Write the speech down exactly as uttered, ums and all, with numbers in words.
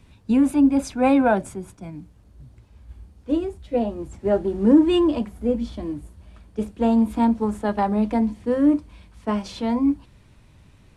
using this railroad system. These trains will be moving exhibitions displaying samples of American food, fashion,